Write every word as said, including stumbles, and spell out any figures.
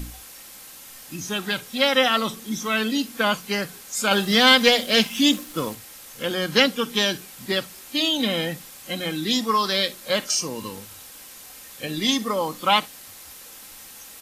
Y se refiere a los israelitas que salían de Egipto, el evento que define en el libro de Éxodo. El libro trata